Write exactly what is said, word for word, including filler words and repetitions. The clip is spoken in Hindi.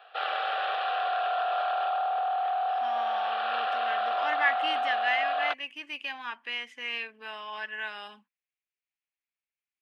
हाँ वो तो कर दो। और बाकी जगह वगैरह देखी थी क्या वहाँ पे ऐसे, और